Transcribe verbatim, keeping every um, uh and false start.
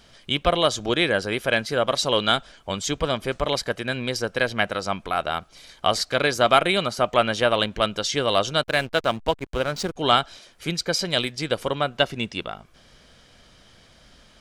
i per les voreres, a diferència de Barcelona, on sí ho poden fer per les que tenen més de tres metres d'amplada. Els carrers de barri on està planejada la implantació de la zona trenta tampoc hi podran circular fins que es senyalitzi de forma definitiva.